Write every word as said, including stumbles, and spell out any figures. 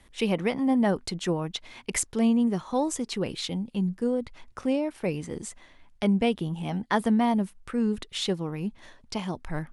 She had written a note to George explaining the whole situation in good, clear phrases, and begging him, as a man of proved chivalry, to help her.